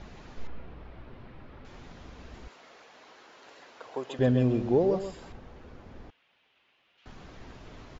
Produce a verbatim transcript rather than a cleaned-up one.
Какой у тебя милый голос.